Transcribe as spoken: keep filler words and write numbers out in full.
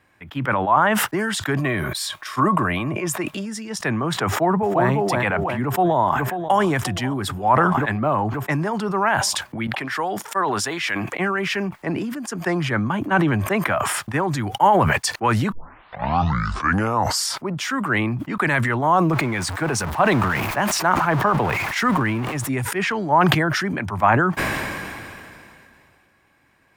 To keep it alive, there's good news. TruGreen is the easiest and most affordable way to get a beautiful lawn. All you have to do is water and mow, and they'll do the rest. Weed control, fertilization, aeration, and even some things you might not even think of. They'll do all of it, while you... anything else. With TruGreen, you can have your lawn looking as good as a putting green. That's not hyperbole. TruGreen is the official lawn care treatment provider